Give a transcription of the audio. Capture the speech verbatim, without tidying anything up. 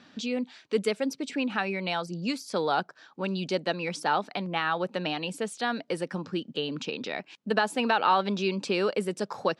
June, the difference between how your nails used to look when you did them yourself and now with the Mani system is a complete game changer. The best thing about Olive and June too is it's a quick